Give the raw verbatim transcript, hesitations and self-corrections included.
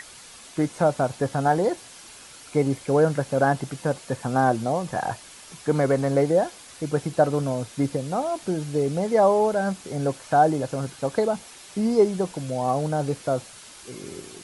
pizzas artesanales, que dices que voy a un restaurante y pizza artesanal, ¿no? O sea, que me venden la idea. Y pues sí tarda unos, dicen, no, pues de media hora en lo que sale y la hacemos, ok, va. Y he ido como a una de estas... Eh,